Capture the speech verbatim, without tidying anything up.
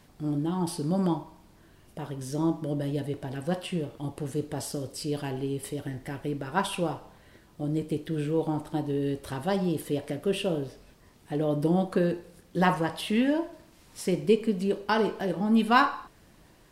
On a en ce moment. Par exemple, bon, ben, il n'y avait pas la voiture. On ne pouvait pas sortir, aller faire un carré barachois. On était toujours en train de travailler, faire quelque chose. Alors donc, euh, la voiture, c'est dès que dire, allez, allez, on y va.